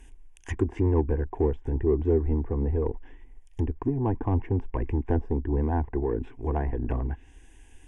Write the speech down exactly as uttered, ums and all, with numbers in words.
I could see no better course than to observe him from the hill, and to clear my conscience by confessing to him afterwards what I had done.